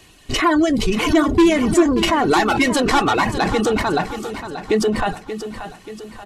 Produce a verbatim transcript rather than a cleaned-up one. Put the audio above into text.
看问题要辩证看，来嘛，辩证看嘛，来来辩证看，来辩证看，来辩证看，辩证看，辩证看。